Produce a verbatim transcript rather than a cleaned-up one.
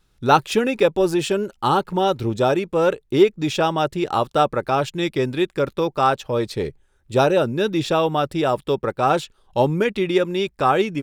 લાક્ષણિક એપોઝિશન આંખમાં ધ્રુજારી પર એક દિશામાંથી આવતા પ્રકાશને કેન્દ્રિત કરતો કાચ હોય છે, જ્યારે અન્ય દિશાઓમાંથી આવતો પ્રકાશ ઓમમેટિડિયમની કાળી દિવાલ પર પડે છે.